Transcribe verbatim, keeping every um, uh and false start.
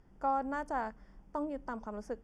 ก็น่าจะต้องยึดตามความรู้สึก